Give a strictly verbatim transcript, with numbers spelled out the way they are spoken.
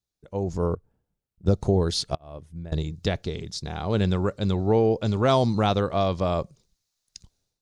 over the course of many decades now, and in the in the role in the realm rather of uh,